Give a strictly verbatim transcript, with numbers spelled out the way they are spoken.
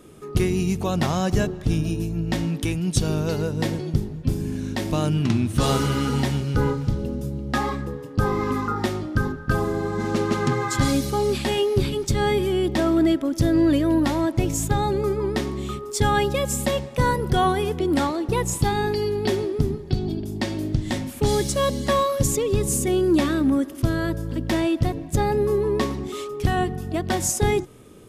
記掛那一片景象繽紛，隨風輕輕吹到你步進了我的心，在一息間改變我一生，付出多少一生也沒法去計得真，卻也不需。